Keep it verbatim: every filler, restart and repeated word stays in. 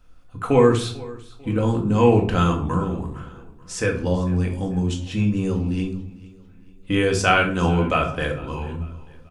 Of course, you don't know Tom Merwin, said Longley almost genially. Yes, I know about that loan.